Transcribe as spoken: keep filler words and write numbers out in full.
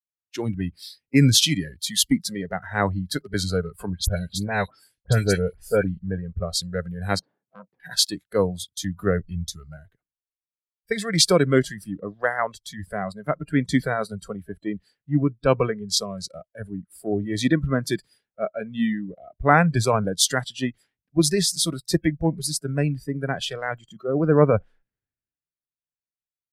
joined me in the studio to speak to me about how he took the business over from his parents and now turns over thirty million plus in revenue and has fantastic goals to grow into America. Things really started motoring for you around two thousand. In fact, between two thousand and twenty fifteen, you were doubling in size uh, every four years. You'd implemented uh, a new uh, plan, design-led strategy. Was this the sort of tipping point? Was this the main thing that actually allowed you to grow? Were there other